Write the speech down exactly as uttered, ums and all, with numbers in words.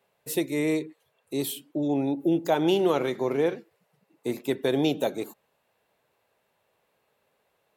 Parece que es un, un camino a recorrer el que permita que